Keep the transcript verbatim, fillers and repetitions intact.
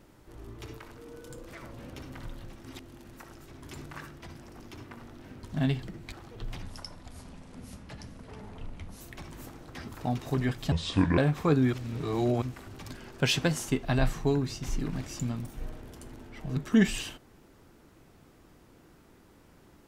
Allez. Je peux en produire qu'un seul à la fois de héros. Enfin, je sais pas si c'est à la fois ou si c'est au maximum. J'en veux plus.